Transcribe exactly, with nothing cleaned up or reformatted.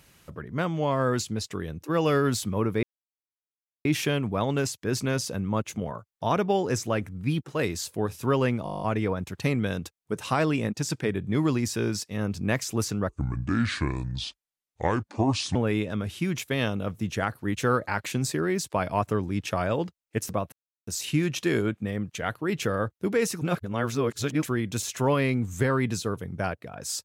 celebrity memoirs, mystery and thrillers, motivation, wellness, business, and much more. Audible is like the place for thrilling audio entertainment with highly anticipated new releases and next listen recommendations. I personally am a huge fan of the Jack Reacher action series by author Lee Child. It's about this huge dude named Jack Reacher who basically destroying very deserving bad guys.